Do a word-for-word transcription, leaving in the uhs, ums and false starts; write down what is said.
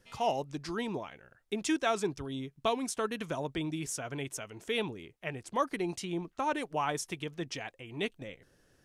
called the Dreamliner. In two thousand three, Boeing started developing the seven eighty-seven family, and its marketing team thought it wise to give the jet a nickname.